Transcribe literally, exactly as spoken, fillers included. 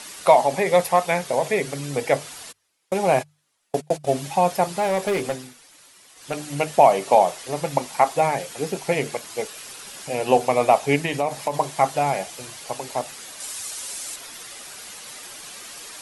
เกาะของพระเอกก็ช็อตนะแต่ว่าพระเอกมันเหมือนกับเขาเรียกว่าอะไรผมผมผมพอจำได้ว่าพระเอกมันมันมันปล่อยก่อนแล้วมันบังคับได้รู้สึกพระเอกมันแบบเออลงมาระดับพื้นดินแล้วเขาบังคับได้อะเขาบังคับ